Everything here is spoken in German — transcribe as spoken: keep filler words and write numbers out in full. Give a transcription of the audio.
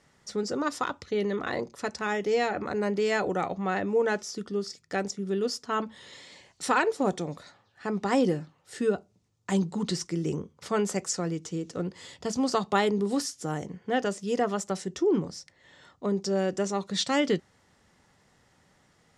Dass wir uns immer verabreden, im einen Quartal der, im anderen der oder auch mal im Monatszyklus, ganz wie wir Lust haben. Verantwortung haben beide für ein gutes Gelingen von Sexualität. Und das muss auch beiden bewusst sein, ne, dass jeder was dafür tun muss und äh, das auch gestaltet.